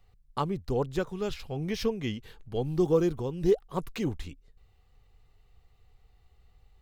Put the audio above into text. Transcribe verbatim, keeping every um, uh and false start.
আমি দরজা খোলার সঙ্গে সঙ্গেই বন্ধ ঘরের গন্ধে আঁতকে উঠি।